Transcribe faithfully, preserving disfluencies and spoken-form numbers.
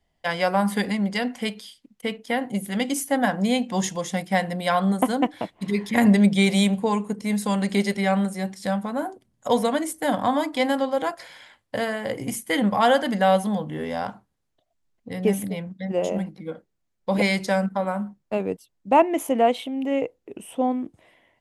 Ya yalan söylemeyeceğim. Tek tekken izlemek istemem. Niye boşu boşuna kendimi yalnızım? Bir de kendimi geriyim, korkutayım, sonra gece de yalnız yatacağım falan. O zaman istemem. Ama genel olarak e, isterim. Arada bir lazım oluyor ya. E, ne bileyim, benim hoşuma Kesinlikle. gidiyor. O Ya heyecan falan. evet. Ben mesela şimdi son